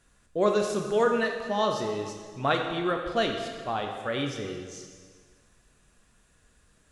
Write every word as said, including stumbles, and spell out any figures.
Or the subordinate clauses might be replaced by phrases.